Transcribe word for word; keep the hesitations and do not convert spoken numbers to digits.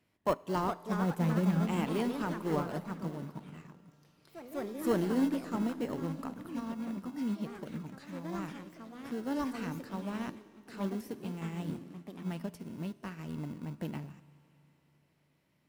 ปลดล็อกสบายใจด้วยนะเรื่องความกลัวและความกังวลของเราส่วนเรื่องที่เขาไม่ไปอบรมก่อนคลอดเนี่ยมันก็มีเหตุผลของเขาว่าคือก็ลองถามเขาว่าเขารู้สึกยังไงทำไมเขาถึงไม่ไปมันมันเป็นอะไร